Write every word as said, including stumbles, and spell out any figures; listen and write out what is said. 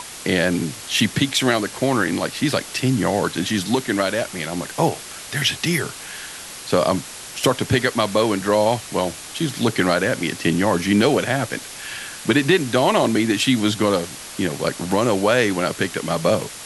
And she peeks around the corner, and like she's like ten yards, and she's looking right at me, and I'm like, oh, there's a deer. So I'm start to pick up my bow and draw. Well, she's looking right at me at ten yards. You know what happened. But it didn't dawn on me that she was going to, you know, like run away when I picked up my bow.